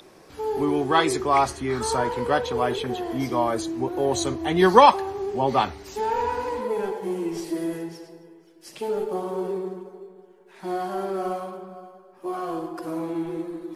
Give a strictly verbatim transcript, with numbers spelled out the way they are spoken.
We will raise a glass to you and say congratulations, you guys were awesome and you rock. Well done. Welcome.